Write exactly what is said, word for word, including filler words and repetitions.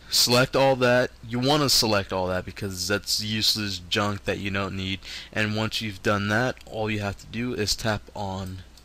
select all that. You want to select all that because that's useless junk that you don't need, and once you've done that, all you have to do is tap on